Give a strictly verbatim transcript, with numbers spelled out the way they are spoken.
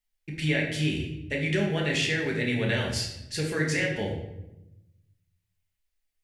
A P I key that you don't want to share with anyone else. So for example,